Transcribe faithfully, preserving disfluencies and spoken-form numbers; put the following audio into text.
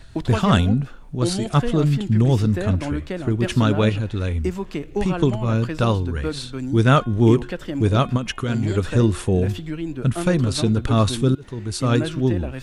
Behind was the upland northern country through which my way had lain, peopled by a dull race, without wood, without much grandeur of hill form, and famous in the past for little besides wool.